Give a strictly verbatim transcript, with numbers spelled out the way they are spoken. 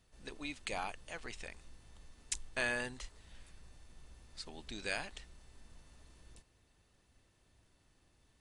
that we've got everything. And so we'll do that.